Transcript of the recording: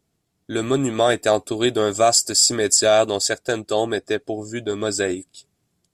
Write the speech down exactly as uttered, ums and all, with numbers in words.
Le monument était entouré d'un vaste cimetière dont certaines tombes étaient pourvues de mosaïques.